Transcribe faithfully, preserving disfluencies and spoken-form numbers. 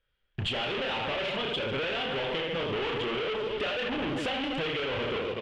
જ્યારે મેં આકાશમાં ચંદ્રયાન રોકેટનો દોર જોયો ત્યારે હું ઉત્સાહિત થઈ ગયો હતો.